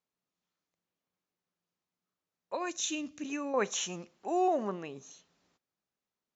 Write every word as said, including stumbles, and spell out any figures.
очень при очень умный